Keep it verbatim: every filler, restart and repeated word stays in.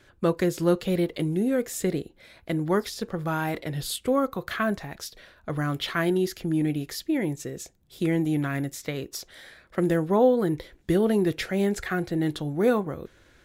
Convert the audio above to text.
MoCA is located in New York City and works to provide an historical context around Chinese community experiences here in the United States, from their role in building the Transcontinental Railroad